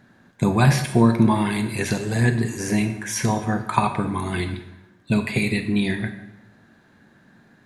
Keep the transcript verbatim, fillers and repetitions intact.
The West Fork Mine is a lead-zinc-silver-copper mine located near.